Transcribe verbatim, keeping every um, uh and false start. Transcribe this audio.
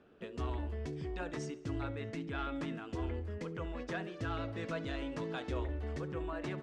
Ngong, dari situ ngabeti jamina ngong, oto mo chani da pe bajai ngo kajo, oto maria